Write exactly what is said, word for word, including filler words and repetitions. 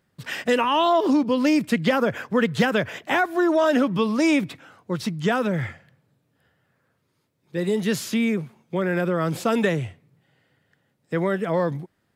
And all who believed together were together. Everyone who believed were together. They didn't just see one another on Sunday. They weren't, or